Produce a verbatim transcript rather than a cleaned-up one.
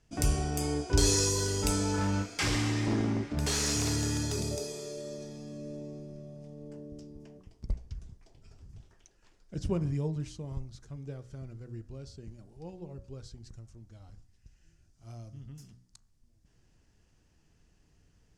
It's one of the older songs, Come Thou Fount of Every Blessing. All our blessings come from God. Um, mm-hmm.